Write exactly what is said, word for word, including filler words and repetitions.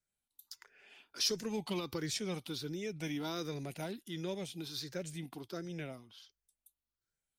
Això provoca l'aparició d'artesania derivada del metall i noves necessitats d'importar minerals.